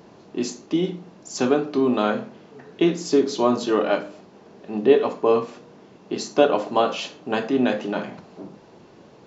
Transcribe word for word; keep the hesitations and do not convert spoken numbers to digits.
is T seven two nine eight six one Zero F and Date of birth is third of March nineteen ninety nine.